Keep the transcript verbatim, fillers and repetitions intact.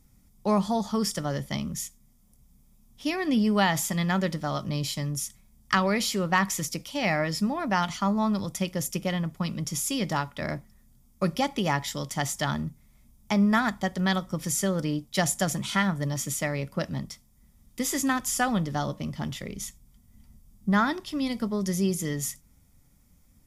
or a whole host of other things. Here in the U S and in other developed nations, our issue of access to care is more about how long it will take us to get an appointment to see a doctor or get the actual test done, and not that the medical facility just doesn't have the necessary equipment. This is not so in developing countries. Non-communicable diseases